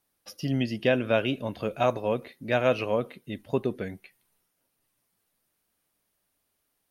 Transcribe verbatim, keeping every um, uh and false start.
Leur style musical varie entre hard rock, garage rock et proto-punk.